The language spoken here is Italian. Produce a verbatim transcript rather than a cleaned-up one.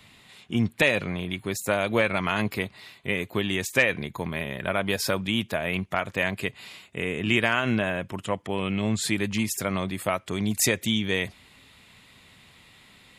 interni di questa guerra, ma anche eh, quelli esterni come l'Arabia Saudita e in parte anche eh, l'Iran. Eh, purtroppo non si registrano di fatto iniziative